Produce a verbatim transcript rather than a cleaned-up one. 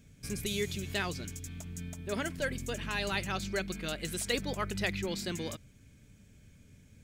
since the year two thousand. The one hundred thirty foot high lighthouse replica is the staple architectural symbol of